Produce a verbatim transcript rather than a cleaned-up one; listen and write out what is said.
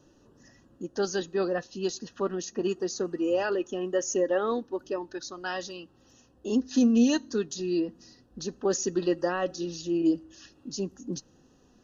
e todas as biografias que foram escritas sobre ela e que ainda serão, porque é um personagem infinito de, de possibilidades de, de, de